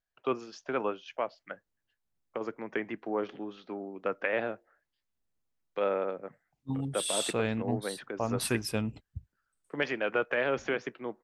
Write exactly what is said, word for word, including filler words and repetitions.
todas as estrelas do espaço, né? Por causa que não tem tipo as luzes do, da Terra para tapar tipo, as nuvens, não, coisas pá, não assim. Sei dizer. Imagina, da Terra, se estivesse tipo, no,